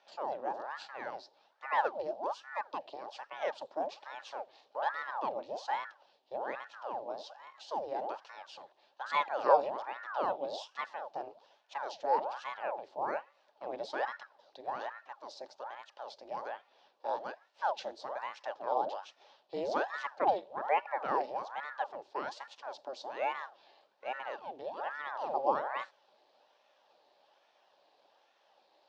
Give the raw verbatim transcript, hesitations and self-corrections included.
Среди различных белых пакетов является прочитатель, ванильного лиса, и вылетелого свикса и отдавкицу. Example how he was making was different than some of the strategies he'd heard before, and we decided to go ahead and get the sixty minutes piece together, and it featured some of these technologies. He's a, he's a pretty remarkable guy. He has many different facets to his personality. One of them being everything he came along with.